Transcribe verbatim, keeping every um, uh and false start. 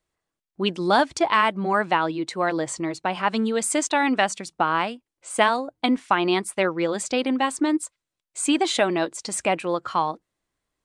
We'd love to add more value to our listeners by having you assist our investors buy, sell, and finance their real estate investments. See the show notes to schedule a call.